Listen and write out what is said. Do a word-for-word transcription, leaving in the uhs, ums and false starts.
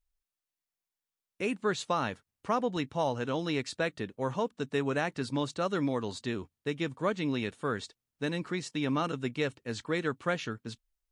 eight verse five, probably Paul had only expected or hoped that they would act as most other mortals do, they give grudgingly at first, then increase the amount of the gift as greater pressure is